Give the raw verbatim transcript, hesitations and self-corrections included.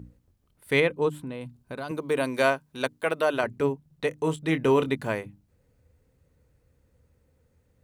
ਫੇਰ ਉਸ ਨੇ ਰੰਗ-ਬਿਰੰਗਾ ਲੱਕੜ ਦਾ ਲਾਟੂ ਤੇ ਉਸ ਦੀ ਡੋਰ ਦਿਖਾਏ.